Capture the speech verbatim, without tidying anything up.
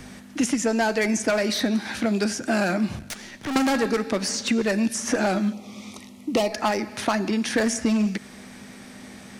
This is another installation from, this, um, from another group of students um, that I find interesting.